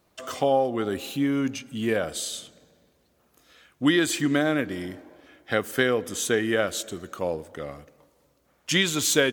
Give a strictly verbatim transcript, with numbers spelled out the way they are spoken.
call with a huge yes. We as humanity have failed to say yes to the call of God. Jesus said,